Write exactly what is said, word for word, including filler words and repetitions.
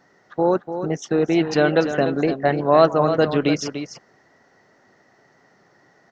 fourth Missouri General Assembly and was on the Judice